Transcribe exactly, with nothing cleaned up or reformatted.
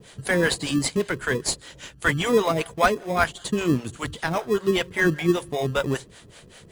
Pharisees, hypocrites, for you are like whitewashed tombs, which outwardly appear beautiful, but with